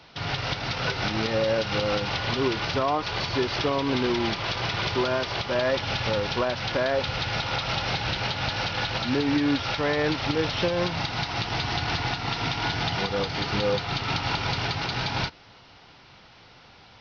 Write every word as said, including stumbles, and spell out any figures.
We have a new exhaust system, a new glass back, or glass pack, new used transmission. What else is new?